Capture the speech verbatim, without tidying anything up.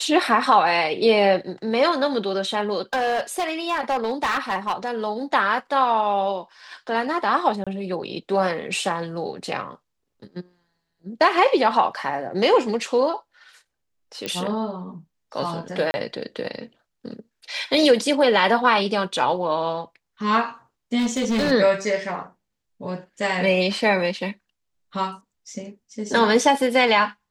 其实还好哎，也没有那么多的山路。呃，塞维利亚到隆达还好，但隆达到格兰纳达好像是有一段山路这样。嗯，但还比较好开的，没有什么车。其实哦，告诉你，对好的，对对，嗯，那你有机会来的话，一定要找我哦。好，今天谢谢你给嗯，我介绍，我再，没事儿没事儿，好，行，谢谢，那我们下次再聊。